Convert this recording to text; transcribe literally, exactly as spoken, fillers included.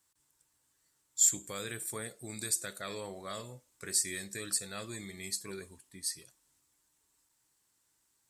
Su padre fue un destacado abogado, presidente del Senado y ministro de Justicia.